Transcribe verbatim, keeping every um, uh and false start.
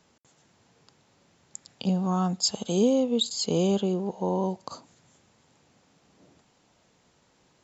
иван царевич серый волк